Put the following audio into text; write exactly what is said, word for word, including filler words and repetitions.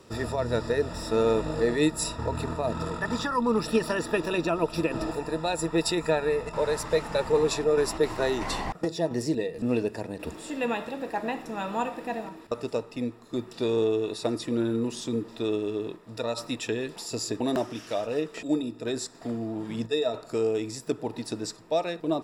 Fii foarte atent să eviți ochii patru. Dar de ce românul știe să respecte legea în Occident? Întrebați pe cei care o respectă acolo și nu o respectă aici. De ce ani de zile nu le dă carnetul? Și le mai trebuie carnet, mai moare pe careva. Atâta timp cât uh, sancțiunile nu sunt uh, drastice să se pună în aplicare, unii trăiesc cu ideea că există portițe de scăpare, până